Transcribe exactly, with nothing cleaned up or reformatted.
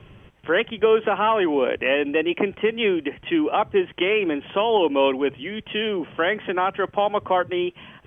Frankie Goes to Hollywood, and then he continued to up his game in solo mode with U two, Frank Sinatra, Paul McCartney,